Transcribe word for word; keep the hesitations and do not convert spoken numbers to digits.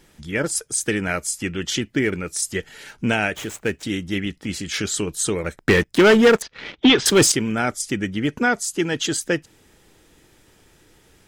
герц с тринадцати до четырнадцати на частоте девять тысяч шестьсот сорок пять килогерц и с восемнадцати до девятнадцати на частоте